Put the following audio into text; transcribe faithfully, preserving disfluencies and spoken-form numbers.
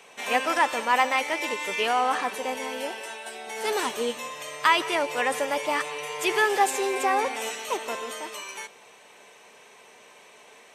脈が止まらない限り首輪は外れないよ。つまり相手を殺さなきゃ自分が死んじゃうってことさ。